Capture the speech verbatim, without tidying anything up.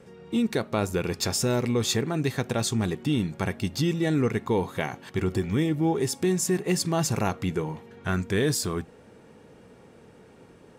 Incapaz de rechazarlo, Sherman deja atrás su maletín para que Gillian lo recoja, pero de nuevo Spencer es más rápido. Ante eso,